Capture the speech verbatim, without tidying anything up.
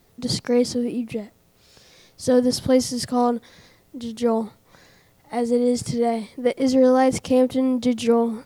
disgrace of Egypt. So this place is called Gilgal, as it is today. The Israelites camped in Gilgal